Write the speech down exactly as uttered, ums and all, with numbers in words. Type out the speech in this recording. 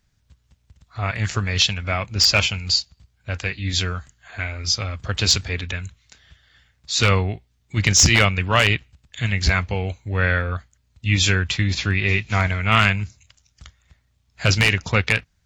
uh, information about the sessions that that user has uh, participated in. So we can see on the right an example where user two three eight nine zero nine has made a click at